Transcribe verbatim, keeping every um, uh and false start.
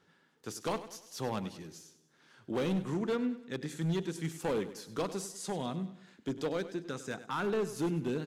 dass Gott zornig ist. Wayne Grudem, er definiert es wie folgt: Gottes Zorn bedeutet, dass er alle Sünde